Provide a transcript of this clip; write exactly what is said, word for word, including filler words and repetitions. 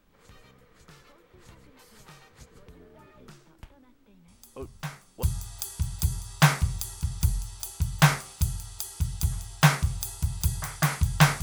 Oh, what?